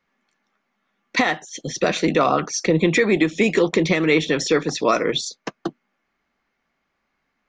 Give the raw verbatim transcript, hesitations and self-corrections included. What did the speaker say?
Pets, especially dogs, can contribute to fecal contamination of surface waters.